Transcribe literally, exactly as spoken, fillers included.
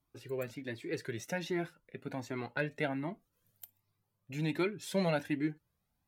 psychopratique là-dessus. Est-ce que les stagiaires et potentiellement alternants d'une école sont dans la tribu?